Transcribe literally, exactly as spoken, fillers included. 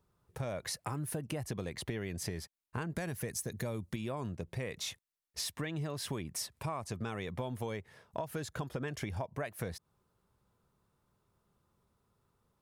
Perks, unforgettable experiences, and benefits that go beyond the pitch. Spring Hill Suites, part of Marriott Bonvoy, offers complimentary hot breakfast,